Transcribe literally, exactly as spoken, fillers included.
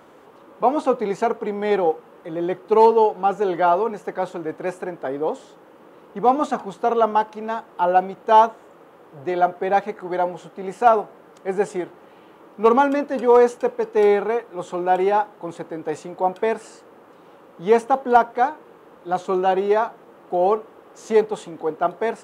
Vamos a utilizar primero el electrodo más delgado, en este caso el de tres treinta y dos, y vamos a ajustar la máquina a la mitad del amperaje que hubiéramos utilizado. Es decir, normalmente yo este P T R lo soldaría con setenta y cinco amperes y esta placa la soldaría con ciento cincuenta amperes.